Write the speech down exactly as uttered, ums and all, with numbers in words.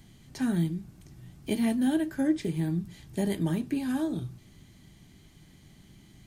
time, it had not occurred to him that it might be hollow.